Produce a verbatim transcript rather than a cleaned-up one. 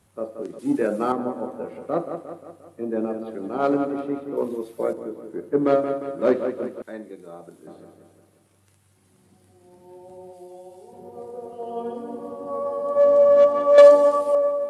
dass durch sie der Name auch der Stadt in der nationalen Geschichte unseres Volkes für immer leuchtend eingegraben ist.